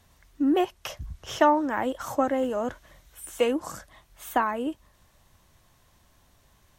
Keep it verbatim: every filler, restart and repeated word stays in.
Mick llongau chwaraewr fuwch thai